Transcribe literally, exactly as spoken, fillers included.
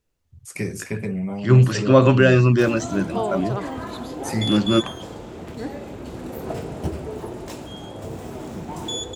Es que, es que tenía una Y buena como, pues sí, como va a historia. cumplir años un viernes trece de marzo 어, también. 잠깐. Sí, No es, no, 응?